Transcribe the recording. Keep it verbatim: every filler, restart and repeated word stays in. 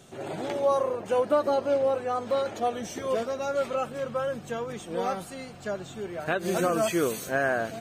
Bu var Cevdet abi var yanında çalışıyor. Cevdet abi bırakıyor benim çavuş. Bu hepsi çalışıyor yani. Hepsi çalışıyor. He.